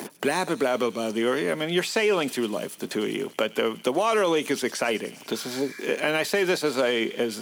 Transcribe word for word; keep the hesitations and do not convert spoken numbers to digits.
blah, blah, blah, blah, blah. I mean, you're sailing through life, the two of you. But the the water leak is exciting. This is, and I say this as a as